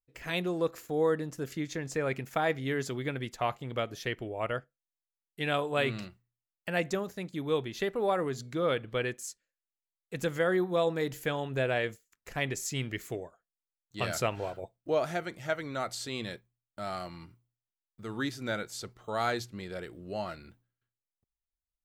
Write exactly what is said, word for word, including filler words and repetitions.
kind of look forward into the future and say, like, in five years, are we going to be talking about The Shape of Water? You know, like, mm. and I don't think you will be. Shape of Water was good, but it's it's a very well-made film that I've kind of seen before yeah. on some level. Well, having having not seen it, um, the reason that it surprised me that it won